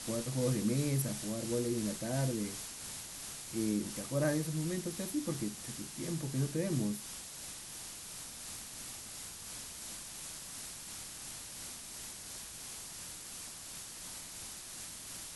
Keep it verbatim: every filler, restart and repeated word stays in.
jugar juegos de mesa, jugar vóley en la tarde. Eh, ¿te acuerdas de esos momentos, Chafi? Porque hace tiempo que no te vemos.